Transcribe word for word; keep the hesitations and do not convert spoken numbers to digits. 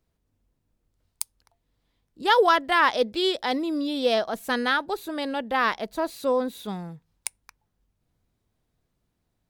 Yawa da a ɛdi anim yi yɛ Ɔsannaa bosome no da a ɛtɔ so nson.